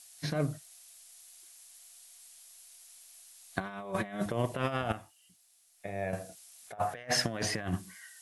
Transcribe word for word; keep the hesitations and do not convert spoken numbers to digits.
sabe? Ah, o Hamilton tá, é, tá péssimo esse ano.